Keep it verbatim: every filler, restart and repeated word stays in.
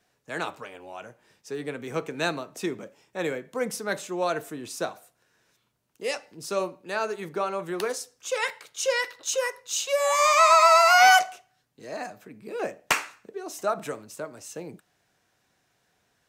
They're not bringing water, so you're going to be hooking them up too. But anyway, bring some extra water for yourself. Yep, and so now that you've gone over your list, check, check, check, check. Yeah, pretty good. Maybe I'll stop drumming and start my singing.